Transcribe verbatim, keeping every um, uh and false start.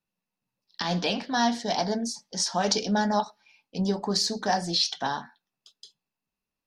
Ein Denkmal für Adams ist heute immer noch in Yokosuka sichtbar.